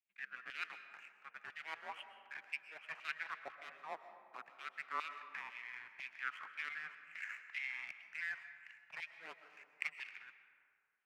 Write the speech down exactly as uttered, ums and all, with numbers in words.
Y en el cielo, pues, donde llevamos cincuenta años recorriendo matemáticas, ciencias sociales, inglés, lengua,